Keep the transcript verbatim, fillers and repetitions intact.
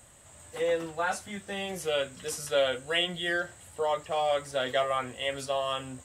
And last few things, uh, this is a rain gear, Frogg Togs. I got it on Amazon